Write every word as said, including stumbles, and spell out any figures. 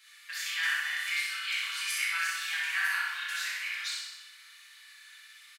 destruye ecosistemas y amenaza modelos enteros.